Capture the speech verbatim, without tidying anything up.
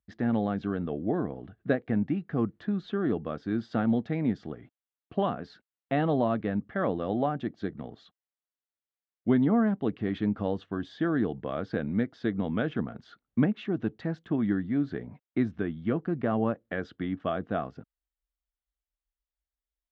analyzer in the world that can decode two serial buses simultaneously, plus analog and parallel logic signals. When your application calls for serial bus and mixed signal measurements, make sure the test tool you're using is the Yokogawa S B five thousand.